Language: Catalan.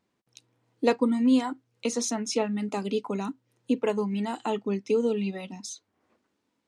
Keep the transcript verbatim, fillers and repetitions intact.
L'economia és essencialment agrícola i predomina el cultiu d'oliveres.